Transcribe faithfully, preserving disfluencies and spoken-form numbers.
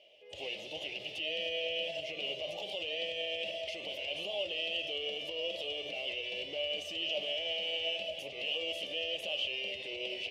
Pouvez-vous donc éviter? Je ne veux pas vous contrôler. Je préférerais vous enrôler de votre plein gré. Mais si jamais vous devez refuser, sachez que j'ai